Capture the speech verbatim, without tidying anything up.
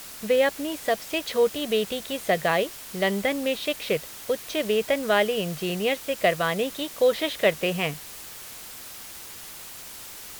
वे अपनी सबसे छोटी बेटी की सगाई लंदन में शिक्षित, उच्च वेतन वाले इंजीनियर से करवाने की कोशिश करते हैं।